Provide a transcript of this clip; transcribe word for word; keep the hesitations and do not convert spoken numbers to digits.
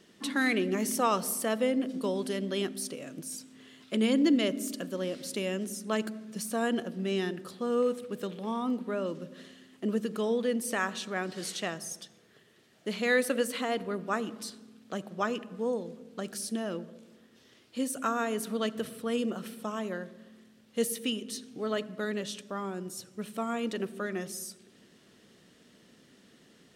Turning, I saw seven golden lampstands, and in the midst of the lampstands, like the Son of Man, clothed with a long robe and with a golden sash around his chest. The hairs of his head were white, like white wool, like snow. His eyes were like the flame of fire. His feet were like burnished bronze, refined in a furnace.